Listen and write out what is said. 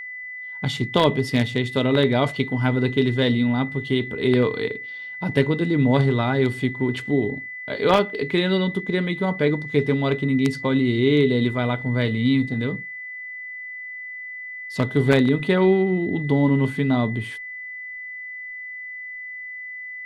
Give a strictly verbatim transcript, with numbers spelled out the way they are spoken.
Achei top, assim, achei a história legal. Fiquei com raiva daquele velhinho lá, porque eu, eu- até quando ele morre lá, eu fico, tipo, eu querendo ou não, tu cria meio que um apego, porque tem uma hora que ninguém escolhe ele, aí ele vai lá com o velhinho, entendeu? Só que o velhinho que é o, o dono no final, bicho.